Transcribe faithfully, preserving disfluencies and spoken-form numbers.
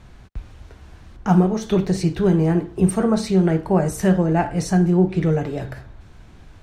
Hamabost urte zituenean informazio nahikoa ez zegoela esan digu kirolariak.